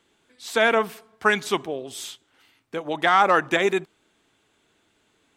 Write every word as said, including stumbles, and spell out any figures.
set of principles that will guide our day-to-day